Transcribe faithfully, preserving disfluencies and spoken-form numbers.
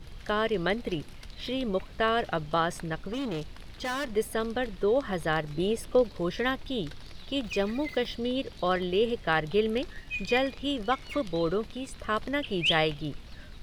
कार्य मंत्री श्री मुख्तार अब्बास नकवी ने चार दिसंबर दो हज़ार बीस को घोषणा की कि जम्मू कश्मीर और लेह कारगिल में जल्द ही वक्फ बोर्डों की स्थापना की जाएगी